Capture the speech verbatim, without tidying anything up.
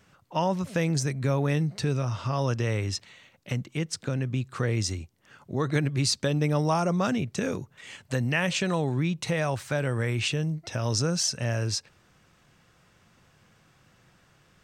all the things that go into the holidays, and it's going to be crazy. We're going to be spending a lot of money, too. The National Retail Federation tells us, as